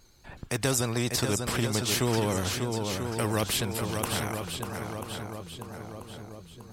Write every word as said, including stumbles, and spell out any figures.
It doesn't lead to the premature eruption from the crown.